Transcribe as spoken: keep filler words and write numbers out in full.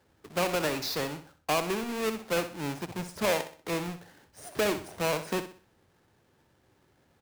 domination, Armenian folk music was taught in state-sponsored